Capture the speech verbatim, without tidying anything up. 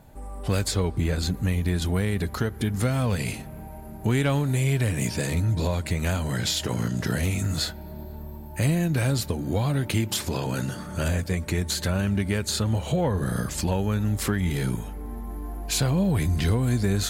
Let's hope he hasn't made his way to Cryptid Valley. We don't need anything blocking our storm drains. And as the water keeps flowing, I think it's time to get some horror flowing for you. So enjoy this